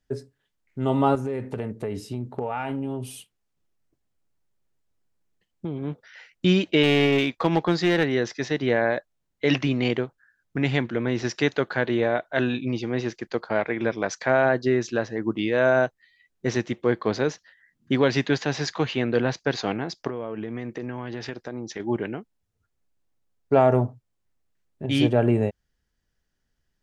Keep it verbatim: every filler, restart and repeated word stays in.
no más de treinta y cinco años. Mm. ¿Y eh, cómo considerarías que sería el dinero? Un ejemplo, me dices que tocaría, al inicio me decías que tocaba arreglar las calles, la seguridad, ese tipo de cosas. Igual si tú estás escogiendo las personas, probablemente no vaya a ser tan inseguro, ¿no? Claro, esa Y sería la idea.